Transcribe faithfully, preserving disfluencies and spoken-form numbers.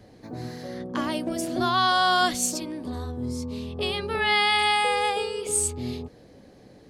I was lost in love's embrace.